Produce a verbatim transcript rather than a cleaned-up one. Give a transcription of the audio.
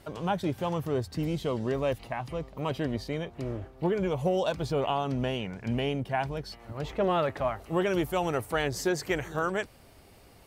I'm actually filming for this T V show, Real Life Catholic. I'm not sure if you've seen it. Mm. We're gonna do a whole episode on Maine and Maine Catholics. Why don't you come out of the car? We're gonna be filming a Franciscan hermit.